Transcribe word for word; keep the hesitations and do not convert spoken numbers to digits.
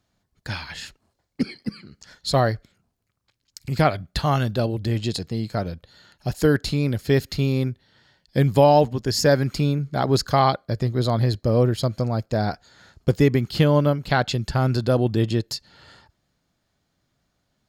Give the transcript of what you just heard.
gosh, sorry. You got a ton of double digits. I think you got a, a thirteen, a fifteen, involved with the seventeen that was caught. I think it was on his boat or something like that. But they've been killing them, catching tons of double digits.